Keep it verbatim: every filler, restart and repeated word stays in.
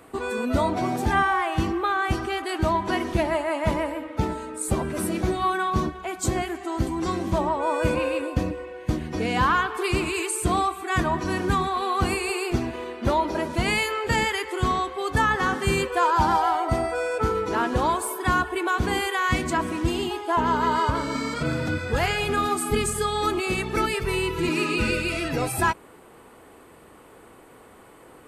Tu non potrai mai chiederlo perché so che sei buono e certo tu non vuoi che altri soffrano per noi. Non pretendere troppo dalla vita, la nostra primavera è già finita. Quei nostri sogni proibiti, lo sai.